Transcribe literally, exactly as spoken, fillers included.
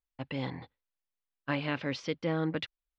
step in. I have her sit down between